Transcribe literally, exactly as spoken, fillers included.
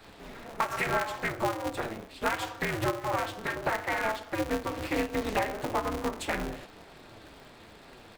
আজকের কর্মচারী রাষ্ট্রের জন্য রাষ্ট্রের টাকায় রাষ্ট্রের বেতন খেয়ে তিনি দায়িত্ব পালন করছেন।